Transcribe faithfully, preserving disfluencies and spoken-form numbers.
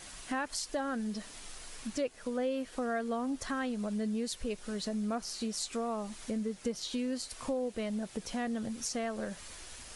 Half stunned, Dick lay for a long time on the newspapers and musty straw in the disused coal bin of the tenement cellar.